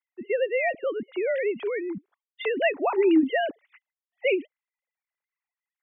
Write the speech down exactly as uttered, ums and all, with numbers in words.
She was here until the security, Jordan. She was like, what were you just... They...